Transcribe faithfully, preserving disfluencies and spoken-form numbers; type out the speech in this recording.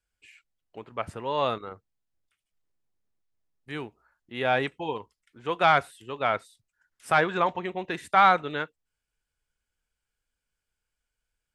contra o Barcelona, viu? E aí, pô, jogaço, jogaço. Saiu de lá um pouquinho contestado, né?